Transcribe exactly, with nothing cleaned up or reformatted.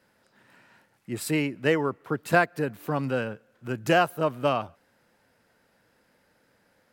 You see, they were protected from the, the death of the